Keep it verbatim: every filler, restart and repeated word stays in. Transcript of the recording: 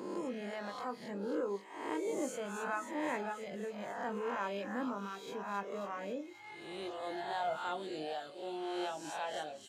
နေနဲ့မထောက်ခံဘူးလို့အနည်း၂၀နီးပါးခိုးရရောက်တဲ့အလုပ်နဲ့အတံမိုးလာတဲ့မမမာဖြူဟာပြောပါတယ်။ဒီတော့များတော့အားဝင်နေရကိုရောက်မစားကြတော့